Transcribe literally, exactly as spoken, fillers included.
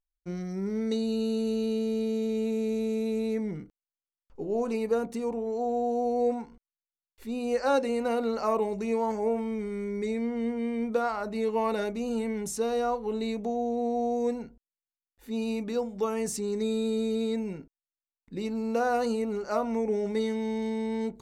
ميم غلبت الروم في أدنى الأرض وهم من بعد غلبهم سيغلبون في بضع سنين لله الأمر من